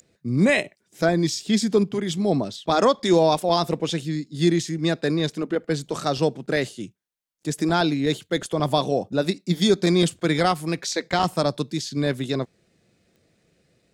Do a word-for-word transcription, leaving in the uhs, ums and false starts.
Ναι, θα ενισχύσει τον τουρισμό μας. Παρότι ο, ο άνθρωπος έχει γυρίσει μια ταινία στην οποία παίζει το χαζό που τρέχει και στην άλλη έχει παίξει το ναυαγό. Δηλαδή, οι δύο ταινίες που περιγράφουν ξεκάθαρα το τι συνέβη για να